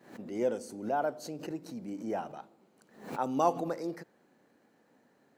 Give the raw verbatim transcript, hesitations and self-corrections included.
da ya rasu larabcin kirki bai iya ba, amma kuma in